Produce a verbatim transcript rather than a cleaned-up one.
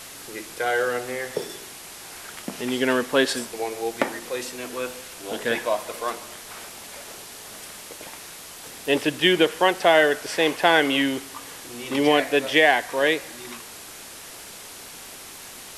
Get the tire on there. And you're going to replace it? The one we'll be replacing it with. We'll okay. take off the front. And to do the front tire at the same time, you you, you want the jack, right?